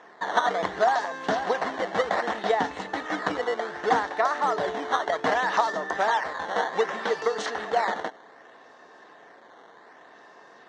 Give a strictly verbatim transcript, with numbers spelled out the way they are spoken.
Holla back, where the adversity at? If you feeling me black, I holla, you holla back. Holla back, where the adversity at?